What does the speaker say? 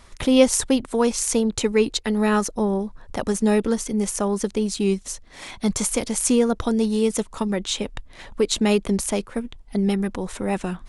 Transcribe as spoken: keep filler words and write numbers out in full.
Clear, sweet voice seemed to reach and rouse all that was noblest in the souls of these youths, and to set a seal upon the years of comradeship which made them sacred and memorable forever.